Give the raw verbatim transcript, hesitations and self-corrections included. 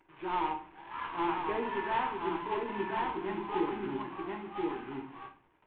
job. Uh, David Averaging forty-two points a game, forty points a game for you.